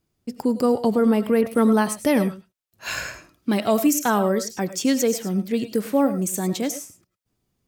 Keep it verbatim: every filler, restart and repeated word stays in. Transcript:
We could go over my grade from last term. My office hours are Tuesdays from three to four, Miss Sanchez.